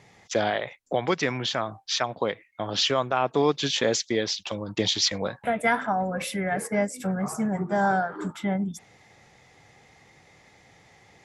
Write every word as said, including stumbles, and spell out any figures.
在广播节目上相会，然后希望大家多支持 S B S 中文电视新闻。大家好，我是 S B S 中文新闻的主持人李